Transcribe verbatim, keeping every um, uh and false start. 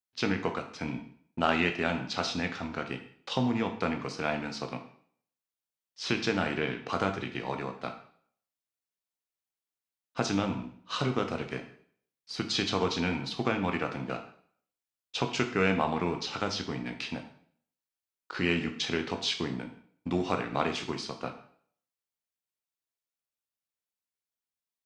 쯤일 것 같은 나이에 대한 자신의 감각이 터무니없다는 것을 알면서도 실제 나이를 받아들이기 어려웠다. 하지만 하루가 다르게 숱이 적어지는 소갈머리라든가 척추뼈의 마모로 작아지고 있는 키는 그의 육체를 덮치고 있는 노화를 말해주고 있었다.